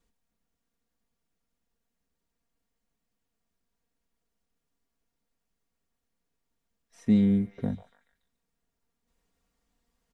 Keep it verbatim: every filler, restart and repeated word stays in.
Sim, cara.